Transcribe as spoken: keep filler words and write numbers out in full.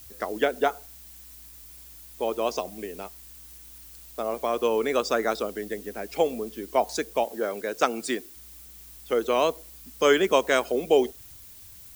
九一一過咗十五年啦，但我發覺到呢個世界上邊仍然係充滿住各式各樣嘅爭戰。除咗對呢個嘅恐怖